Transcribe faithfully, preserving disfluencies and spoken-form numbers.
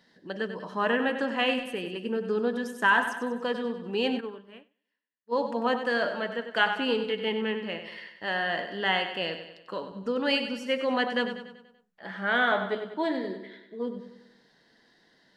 मतलब हॉरर में तो है ही सही, लेकिन वो दोनों जो सास बहू का जो मेन रोल है, वो बहुत अ, मतलब काफ़ी एंटरटेनमेंट है, अ, लायक है। को दोनों एक दूसरे को मतलब हाँ, बिल्कुल। वो